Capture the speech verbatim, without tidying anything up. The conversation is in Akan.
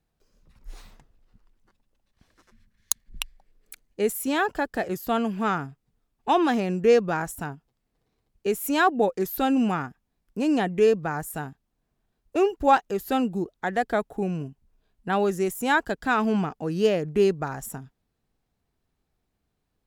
Esia kaka esua no ho a ɔma hɛn do ebiasa. Esia bɔ esua no mu a yenya do ebiasa. Mpoa esua no gu adaka kor mu, na wɔdze esia akakaa ho ma ɔyɛɛ do ebiasa.